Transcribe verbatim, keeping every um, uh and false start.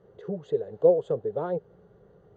et hus eller en gård som bevaring.